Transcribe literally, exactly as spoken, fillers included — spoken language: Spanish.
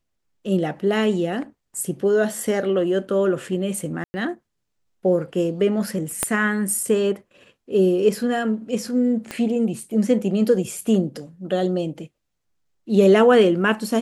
en la playa, si puedo hacerlo yo todos los fines de semana, porque vemos el sunset, eh, es una, es un feeling, dist- un sentimiento distinto, realmente. Y el agua del mar, tú sabes